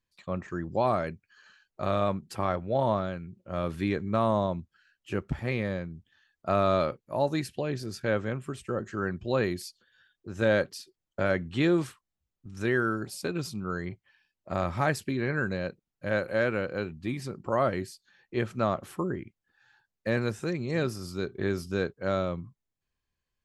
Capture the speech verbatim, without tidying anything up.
countrywide. Um, Taiwan, uh, Vietnam, Japan, uh, all these places have infrastructure in place that uh, give their citizenry uh, high-speed internet at, at, a, at a decent price, if not free. And the thing is, is that is that um,